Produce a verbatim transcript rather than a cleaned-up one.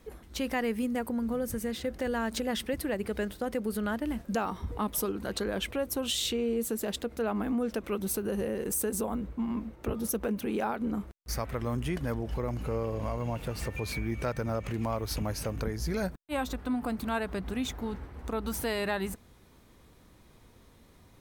Cei care vin de acum încolo să se aștepte la aceleași prețuri, adică pentru toate buzunarele? Da, absolut aceleași prețuri și să se aștepte la mai multe produse de sezon, produse pentru iarnă. S-a prelungit, ne bucurăm că avem această posibilitate, ne-a dat primarul să mai stăm trei zile. Îi așteptăm în continuare pe turiști cu produse realizate.